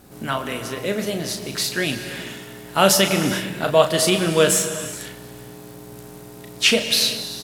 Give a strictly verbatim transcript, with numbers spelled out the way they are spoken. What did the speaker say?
nowadays. Everything is extreme. I was thinking about this even with chips.